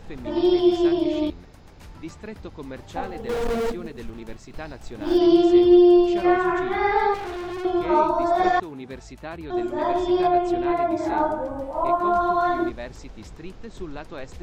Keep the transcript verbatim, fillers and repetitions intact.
femminile di San Yishin, distretto commerciale della stazione dell'Università Nazionale di Seul, Sharosu-ji, che è il distretto universitario dell'Università Nazionale di Seul, e Konkuk University Street sul lato est